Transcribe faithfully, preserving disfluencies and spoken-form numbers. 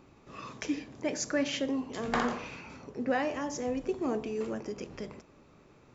Okay, next question. Um, do I ask everything or do you want to take turns?